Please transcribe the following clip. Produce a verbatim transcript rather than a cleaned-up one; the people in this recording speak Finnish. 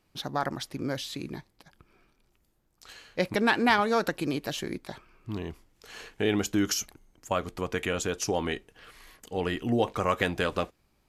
varmasti myös siinä. Että ehkä nämä on joitakin niitä syitä. Niin. Ja ilmeisesti yksi vaikuttava tekijä on se, että Suomi oli luokkarakenteelta